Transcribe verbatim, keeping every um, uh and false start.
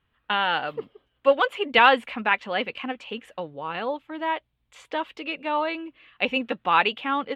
Um, but once he does come back to life, it kind of takes a while for that stuff to get going. I think the body count is